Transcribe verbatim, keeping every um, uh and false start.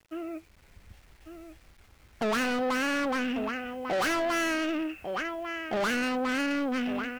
La la la la la la la la la la.